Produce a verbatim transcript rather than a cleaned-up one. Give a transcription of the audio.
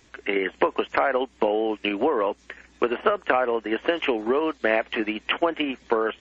His book was titled Bold New World, with a subtitle, The Essential Roadmap to the twenty-first